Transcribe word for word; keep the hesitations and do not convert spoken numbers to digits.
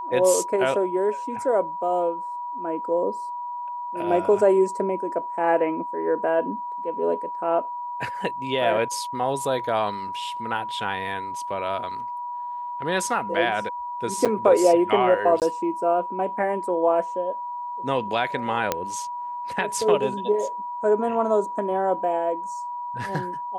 Well, It's okay, uh, so your sheets are above Michael's. And Michael's uh I use to make like a padding for your bed to give you like a top yeah, part. it smells like um sh not Cheyennes, but um I mean it's not Figs. bad. You This can the put, yeah, you can rip all the cigars. sheets off. My parents will wash it if No, you Black and want it. Milds. That's Okay, what it just is. get put them in one of those Panera bags and